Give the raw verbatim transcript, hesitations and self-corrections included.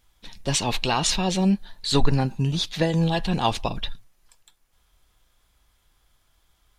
das auf Glasfasern, sogenannten Lichtwellenleitern, aufbaut.